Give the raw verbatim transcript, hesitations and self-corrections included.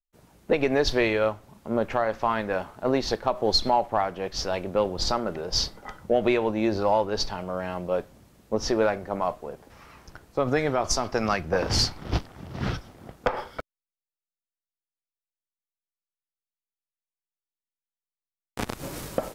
I think in this video I'm going to try to find a, at least a couple of small projects that I can build with some of this. Won't be able to use it all this time around, but let's see what I can come up with. So I'm thinking about something like this.